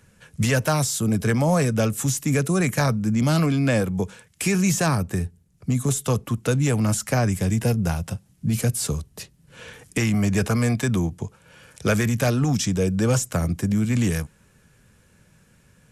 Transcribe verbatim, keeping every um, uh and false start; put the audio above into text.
Via Tasso ne tremò e dal fustigatore cadde di mano il nervo. Che risate! Mi costò tuttavia una scarica ritardata di cazzotti. E immediatamente dopo la verità lucida e devastante di un rilievo.